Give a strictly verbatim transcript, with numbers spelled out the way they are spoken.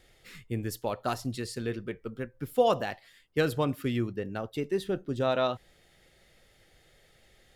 in this podcast in just a little bit. But, but before that, here's one for you then. Now, Cheteshwar Pujara